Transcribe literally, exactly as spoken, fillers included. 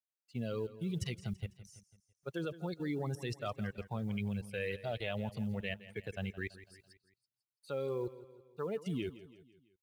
you know, you can take some tips. But there's a point where you want to say stop, and there's a point when you want to say, okay, I want some more damage because I need resources. So, throwing it to you.